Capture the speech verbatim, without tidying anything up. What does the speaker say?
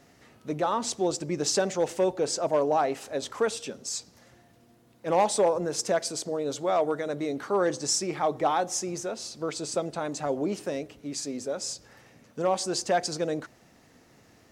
The gospel is to be the central focus of our life as Christians. And also in this text this morning as well, we're going to be encouraged to see how God sees us versus sometimes how we think He sees us. Then also this text is going to